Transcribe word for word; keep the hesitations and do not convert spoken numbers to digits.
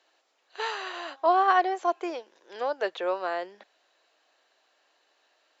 !wah! damn salty you know the Jerome one